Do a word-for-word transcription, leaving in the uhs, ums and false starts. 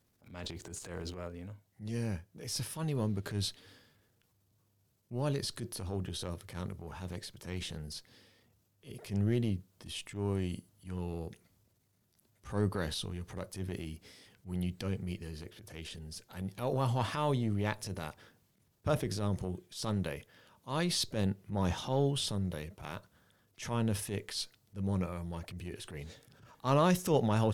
magic that's there as well, you know? Yeah, it's a funny one because while it's good to hold yourself accountable, have expectations, it can really destroy your progress or your productivity when you don't meet those expectations, and or how you react to that. Perfect example, Sunday. I spent my whole Sunday, Pat, trying to fix the monitor on my computer screen. And I thought my whole